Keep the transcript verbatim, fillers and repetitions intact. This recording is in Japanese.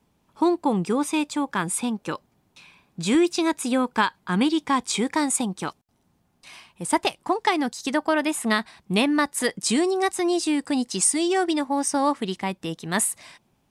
香港行政長官選挙、じゅういちがつようかアメリカ中間選挙。さて、今回の聞きどころですが、年末じゅうにがつにじゅうくにち水曜日の放送を振り返っていきます。